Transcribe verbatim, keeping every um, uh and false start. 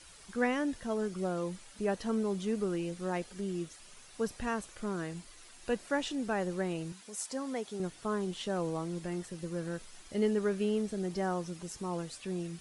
Grand color glow, the autumnal jubilee of ripe leaves, was past prime, but freshened by the rain, was still making a fine show along the banks of the river and in the ravines and the dells of the smaller stream.